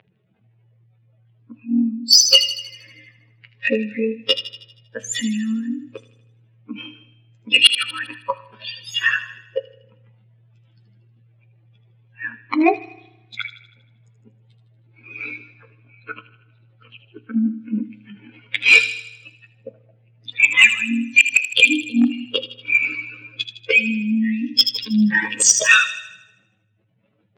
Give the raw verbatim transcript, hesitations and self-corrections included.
most favorite sound. If you want to call it a sound. Okay? And I want you to continue day and night non-stop.